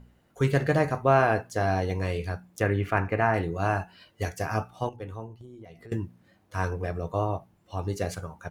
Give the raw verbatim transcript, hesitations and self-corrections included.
คุยกันก็ได้ครับว่าจะยังไงครับ จะ รีฟัน ก็ได้หรือว่าอยากจะอัปห้องเป็นห้องที่ใหญ่ขึ้น ทางโรงแรมเราก็พร้อมที่จะสนองครับ